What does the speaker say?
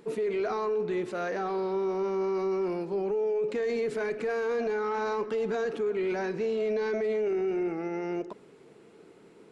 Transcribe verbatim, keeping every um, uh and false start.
في الأرض فينظروا كيف كان عاقبة الذين من